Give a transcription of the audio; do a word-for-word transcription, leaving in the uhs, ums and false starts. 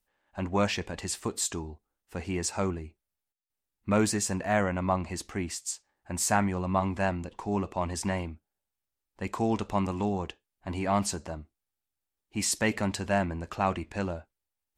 and worship at his footstool, for he is holy. Moses and Aaron among his priests, and Samuel among them that call upon his name. They called upon the Lord, and he answered them. He spake unto them in the cloudy pillar.